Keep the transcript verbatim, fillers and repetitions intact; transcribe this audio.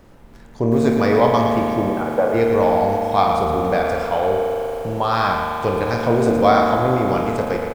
คุณรู้สึกไหมว่าบางทีคุณอาจจะเรียกร้องความสมบูรณ์แบบจากเขามากจนกระทั่งเขารู้สึกว่าเขาไม่มีวันที่จะไป